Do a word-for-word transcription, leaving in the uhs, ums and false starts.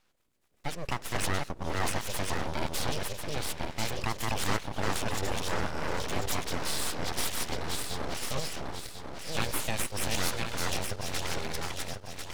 Πες μου κάτι Θεσσαλάκο που γράφει αυτή τη Θεσσαλία, τις όλες τις φίλες, πες μου κάτι Θεσσαλάκο που γράφει αυτή τη Θεσσαλία, και αυτός είναι αυτός, είναι αυτός, είναι αυτός, είναι αυτός, είναι αυτός, είναι αυτός,